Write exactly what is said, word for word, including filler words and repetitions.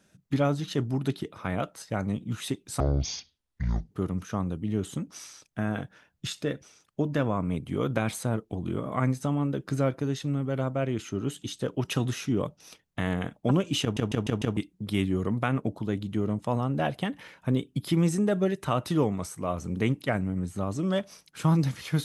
Birazcık şey buradaki hayat yani yüksek lisans yapıyorum şu anda biliyorsun. Ee, işte o devam ediyor. Dersler oluyor. Aynı zamanda kız arkadaşımla beraber yaşıyoruz. İşte o çalışıyor. Ee, ona işe yap- yap- yap- yap- geliyorum. Ben okula gidiyorum falan derken hani ikimizin de böyle tatil olması lazım. Denk gelmemiz lazım ve şu anda biliyorsun